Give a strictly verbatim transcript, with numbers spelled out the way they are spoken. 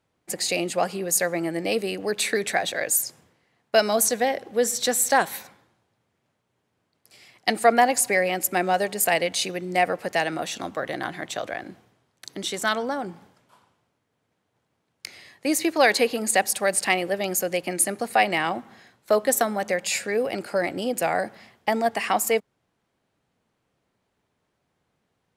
exchange while he was serving in the Navy were true treasures, but most of it was just stuff. And from that experience, my mother decided she would never put that emotional burden on her children. And she's not alone. These people are taking steps towards tiny living so they can simplify now, focus on what their true and current needs are, and let the house save